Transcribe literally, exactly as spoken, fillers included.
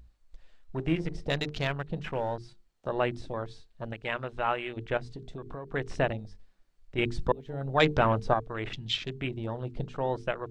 With these extended camera controls, the light source, and the gamma value adjusted to appropriate settings, the exposure and white balance operations should be the only controls that require